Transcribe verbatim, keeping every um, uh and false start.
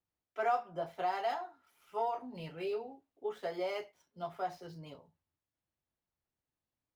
Prop de frare, forn ni riu, ocellet, no faces niu.